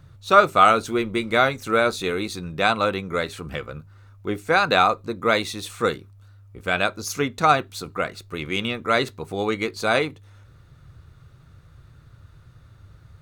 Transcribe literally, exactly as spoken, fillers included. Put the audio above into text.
So far as we've been going through our series and downloading Grace from Heaven, we've found out that grace is free. We found out there's three types of grace. Prevenient grace before we get saved,